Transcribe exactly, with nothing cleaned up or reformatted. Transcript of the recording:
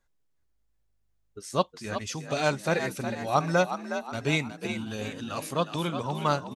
بالظبط، يعني شوف بقى الفرق في المعامله ما بين ال- الافراد دول اللي هم